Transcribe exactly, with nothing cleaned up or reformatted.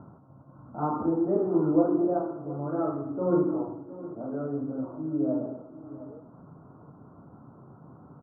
a aprender en un lugar que era memorable, histórico, la biología,